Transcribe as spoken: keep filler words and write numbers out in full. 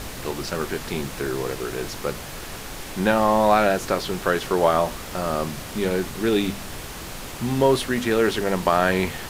till December fifteenth or whatever it is. But no, a lot of that stuff's been priced for a while. Um, you know, really, most retailers are going to buy